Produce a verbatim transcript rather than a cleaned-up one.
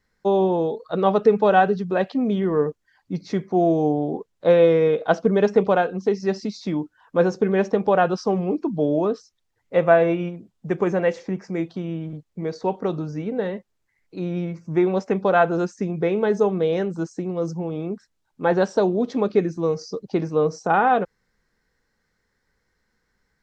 o- a nova temporada de Black Mirror. E, tipo, é, as primeiras temporadas, não sei se você já assistiu, mas as primeiras temporadas são muito boas. É, vai, depois a Netflix meio que começou a produzir, né? E veio umas temporadas assim, bem mais ou menos, assim, umas ruins. Mas essa última que eles, lançou, que eles lançaram